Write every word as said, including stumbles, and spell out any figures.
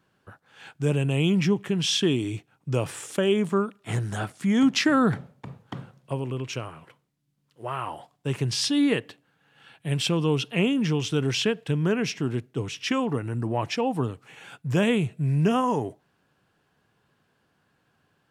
that an angel can see the favor and the future of a little child. Wow, they can see it. And so those angels that are sent to minister to those children and to watch over them, they know